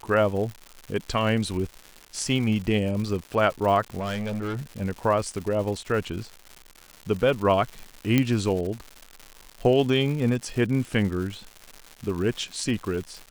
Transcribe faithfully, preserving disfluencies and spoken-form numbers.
gravel, at times with seamy dams of flat rock lying under and across the gravel stretches. The bedrock, ages old, holding in its hidden fingers the rich secrets